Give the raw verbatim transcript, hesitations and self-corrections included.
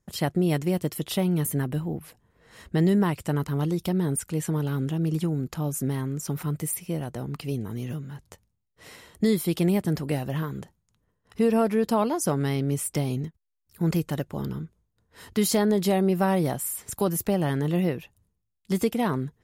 sig att medvetet förtränga sina behov. Men nu märkte han att han var lika mänsklig som alla andra miljontals män som fantiserade om kvinnan i rummet. Nyfikenheten tog överhand. Hur hörde du talas om mig, Miss Dane? Hon tittade på honom. Du känner Jeremy Vargas, skådespelaren, eller hur? Lite grann.